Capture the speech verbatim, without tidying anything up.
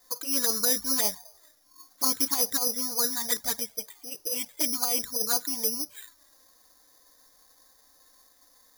okay, ये number जो है forty five thousand one hundred thirty six ये एट से डिवाइड होगा कि नहीं,